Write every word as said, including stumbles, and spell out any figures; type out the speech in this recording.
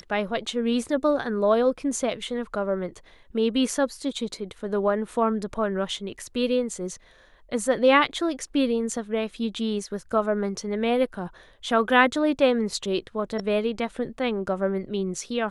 by which a reasonable and loyal conception of government may be substituted for the one formed upon Russian experiences, is that the actual experience of refugees with government in America shall gradually demonstrate what a very different thing government means here.